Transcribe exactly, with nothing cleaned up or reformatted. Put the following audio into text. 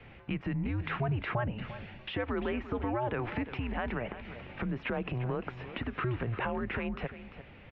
It's a new twenty twenty Chevrolet Silverado fifteen hundred. From the striking looks to the proven powertrain technology.